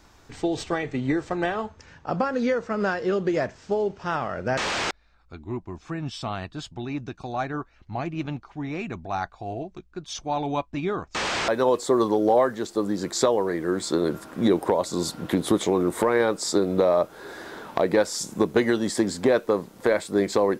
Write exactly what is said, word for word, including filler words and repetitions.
Full strength a year from now? About a year from now, it'll be at full power. That a group of fringe scientists believe the collider might even create a black hole that could swallow up the Earth. I know it's sort of the largest of these accelerators, and it you know crosses between Switzerland and France, and uh, I guess the bigger these things get, the faster they accelerate.